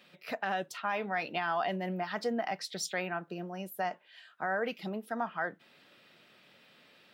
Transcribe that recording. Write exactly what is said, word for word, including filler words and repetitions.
uh, time right now. And then imagine the extra strain on families that are already coming from a hard